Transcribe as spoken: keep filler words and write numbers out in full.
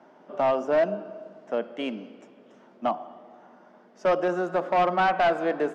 two thousand thirteen. Now, so this is the format as we discussed.